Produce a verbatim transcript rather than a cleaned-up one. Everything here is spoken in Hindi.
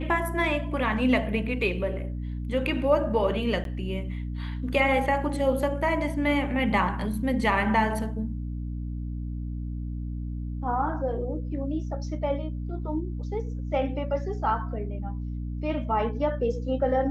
पास ना एक पुरानी लकड़ी की टेबल है जो कि बहुत बोरिंग लगती है। क्या ऐसा कुछ हो सकता है जिसमें मैं डाल उसमें जान डाल सकूं? हाँ जरूर, क्यों नहीं। सबसे पहले तो तुम उसे सैंड पेपर से साफ कर लेना, फिर व्हाइट या पेस्टल कलर